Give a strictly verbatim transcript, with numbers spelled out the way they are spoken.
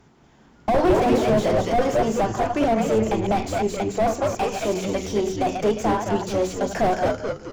Always ensure that the policies are comprehensive and matched with enforcement action in the case that data breaches occur.